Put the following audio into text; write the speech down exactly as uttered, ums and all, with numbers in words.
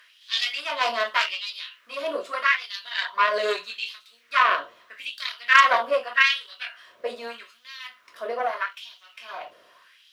อะไรนี่ยังไงงานแต่งยังไงเนี่ยนี่ให้หนูช่วยได้เลยนะมามาเลยยินดีทำทุกอย่างเป็นพิธีกรก็ได้ร้องเพลงก็ได้หรือว่าแบบไปยืนอยู่ข้างหน้าเขาเรียกว่าอะไรรับแขกรับแขก